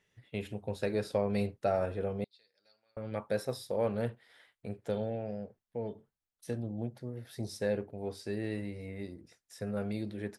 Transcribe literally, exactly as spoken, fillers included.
A gente não consegue só aumentar, geralmente ela é uma peça só, né? Então, pô, sendo muito sincero com você e sendo amigo do jeito